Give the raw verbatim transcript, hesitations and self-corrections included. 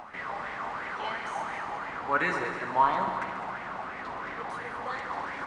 Yes. What is it, and why?